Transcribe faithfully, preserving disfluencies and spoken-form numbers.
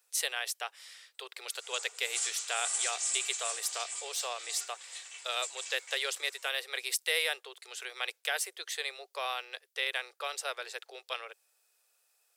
itsenäistä tutkimusta, tuotekehitystä ja digitaalista osaamista. Ö, mutta että jos mietitään esimerkiksi teidän tutkimusryhmän, niin käsitykseni mukaan teidän kansainväliset kumppanuudet